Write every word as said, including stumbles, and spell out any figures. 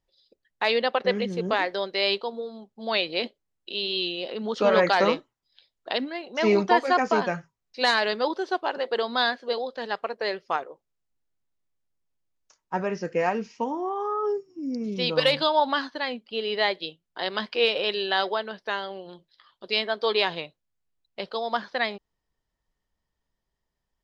Hay una parte Ujú, principal donde hay como un muelle y, y muchos locales. correcto. A mí me, me Sí, un gusta poco de esa parte, casita. claro, a mí me gusta esa parte, pero más me gusta es la parte del faro. A ver, eso queda al Sí, pero hay fondo. como más tranquilidad allí. Además que el agua no es tan, no tiene tanto oleaje. Es como más tranquilo.